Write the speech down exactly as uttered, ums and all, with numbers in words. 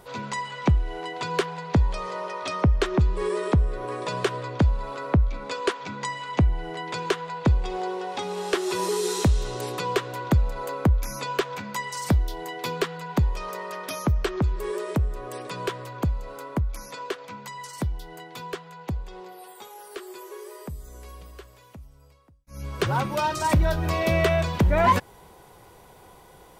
Labuan lanjut nih, guys.